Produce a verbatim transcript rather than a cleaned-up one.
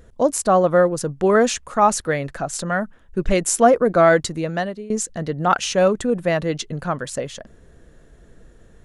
Old Stolliver was a boorish, cross-grained customer who paid slight regard to the amenities and did not show to advantage in conversation.